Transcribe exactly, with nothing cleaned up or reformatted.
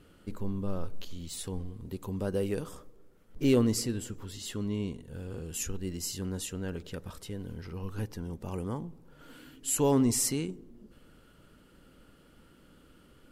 Des combats qui sont des combats d'ailleurs. Et on essaie de se positionner euh, sur des décisions nationales qui appartiennent, je le regrette, mais au Parlement. Soit on essaie